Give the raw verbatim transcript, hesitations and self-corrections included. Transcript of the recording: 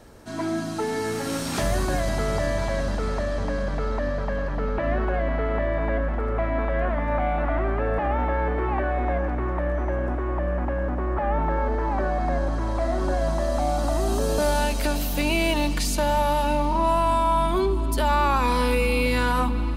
Like a phoenix, I won't die out.